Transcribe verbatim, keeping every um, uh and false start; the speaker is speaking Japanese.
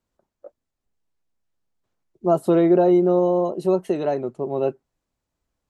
まあ、それぐらいの、小学生ぐらいの友達